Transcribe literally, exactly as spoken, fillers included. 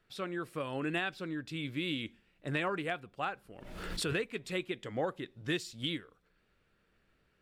on your phone and apps on your T V, and they already have the platform. So they could take it to market this year.